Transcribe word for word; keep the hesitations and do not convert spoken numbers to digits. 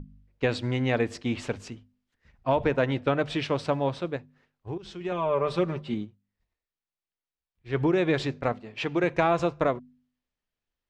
ke změně lidských srdcí. A opět ani to nepřišlo samo o sobě. Hus udělal rozhodnutí, že bude věřit pravdě, že bude kázat pravdu.